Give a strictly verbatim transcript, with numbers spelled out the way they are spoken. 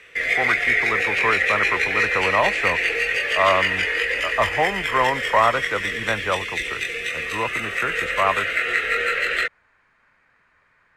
Former chief political correspondent for Politico, and also um, a homegrown product of the evangelical church. I grew up in the church. His father